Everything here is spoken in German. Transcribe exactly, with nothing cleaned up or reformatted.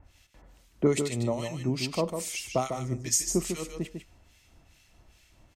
Durch den neuen Duschkopf sparen Sie bis zu vierzig Prozent.